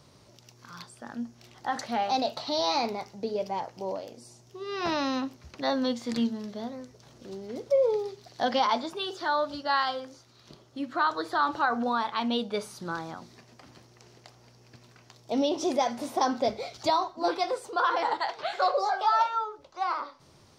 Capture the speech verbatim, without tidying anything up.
Awesome. Okay. And it can be about boys. Hmm. That makes it even better. Ooh. Okay, I just need to tell you guys, you probably saw in part one, I made this smile. It means she's up to something. Don't look at the smile. Don't look at it.